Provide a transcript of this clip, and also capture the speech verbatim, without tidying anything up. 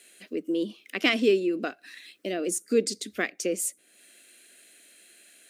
with me. I can't hear you, but, you know, it's good to practice.